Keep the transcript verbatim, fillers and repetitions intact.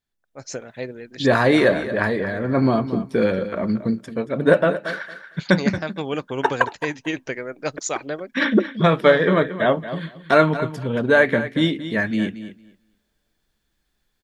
مثلا الوحيد اللي دي بيشتغل. حقيقة دي حقيقة يعني أنا لما كنت لما كنت في الغردقة. يا عم بقول لك اوروبا غير تاني، انت كمان ده اقصى احلامك. هفهمك يا عم. أنا لما كنت في الغردقة كان في يعني